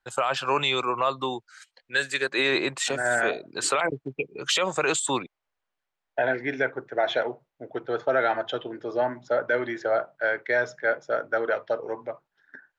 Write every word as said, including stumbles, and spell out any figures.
ألفين وعشرة روني ورونالدو، الناس دي كانت ايه؟ انت شايف انا الصراحه شايف الفريق السوري؟ انا الجيل ده كنت بعشقه، وكنت بتفرج على ماتشاته بانتظام، سواء دوري سواء آه، كاس ك- سواء دوري ابطال اوروبا.